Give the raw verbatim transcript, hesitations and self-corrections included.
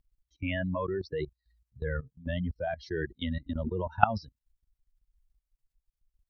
can motors. They, they're manufactured in, in a little housing.